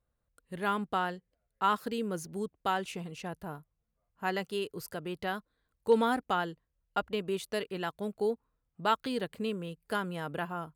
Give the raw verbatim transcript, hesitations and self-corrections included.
رامپال آخری مضبوط پال شہنشاہ تھا، حالانکہ اس کا بیٹا کمار پال اپنے بیشتر علاقوں کو باقی رکھنے میں کامیاب رہا۔